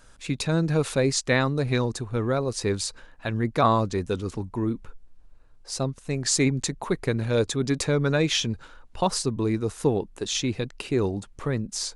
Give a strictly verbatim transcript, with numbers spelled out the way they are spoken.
She turned her face down the hill to her relatives and regarded the little group. Something seemed to quicken her to a determination, possibly the thought that she had killed Prince.